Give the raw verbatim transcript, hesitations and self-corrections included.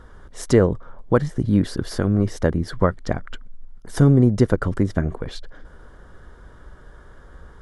Still, what is the use of so many studies worked out, so many difficulties vanquished?